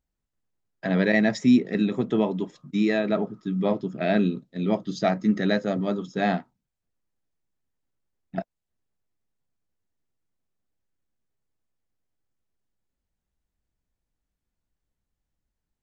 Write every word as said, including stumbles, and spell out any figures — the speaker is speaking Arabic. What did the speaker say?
انا بلاقي نفسي اللي كنت باخده في دقيقه، لا كنت باخده في اقل، اللي باخده في ساعتين ثلاثه باخده في ساعه.